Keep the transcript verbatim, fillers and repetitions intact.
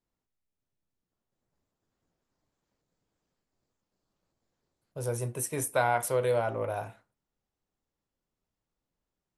O sea, sientes que está sobrevalorada.